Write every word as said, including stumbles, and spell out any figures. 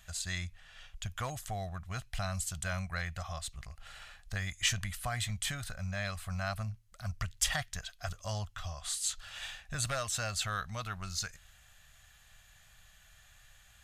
S E to go forward with plans to downgrade the hospital. They should be fighting tooth and nail for Navan and protect it at all costs. Isabel says her mother was